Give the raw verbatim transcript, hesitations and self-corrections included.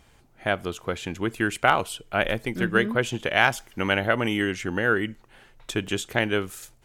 have those questions with your spouse. I, I think they're mm-hmm. great questions to ask, no matter how many years you're married, to just kind of